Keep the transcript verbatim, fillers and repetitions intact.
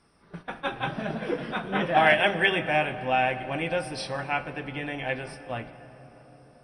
Alright, I'm really bad at Blag. When he does the short hop at the beginning, I just, like,